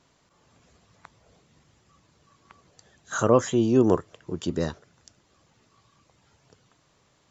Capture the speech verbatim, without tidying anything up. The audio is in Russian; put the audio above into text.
хороший юмор у тебя